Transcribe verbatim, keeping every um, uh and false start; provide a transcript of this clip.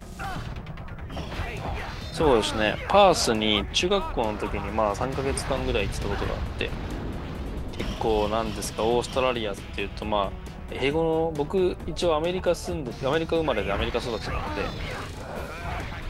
そうですね。パースに中学校の時にまあさんかげつかんぐらい行ってたことがあって、結構なんですか、オーストラリアっていうとまあ、英語の、僕一応アメリカ住んで、アメリカ生まれでアメリカ育ちなので、